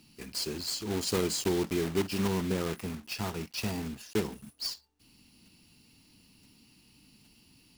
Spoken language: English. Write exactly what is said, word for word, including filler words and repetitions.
Audiences also saw the original American Charlie Chan films.